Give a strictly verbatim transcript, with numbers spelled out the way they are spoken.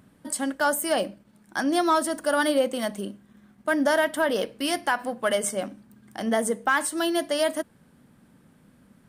છંટકાવ સિવાય અન્ય માવજત કરવાની રહેતી નથી, પણ દર અઠવાડિયે પિયત આપવું પડે છે. અંદાજે પાંચ મહિને તૈયાર થતા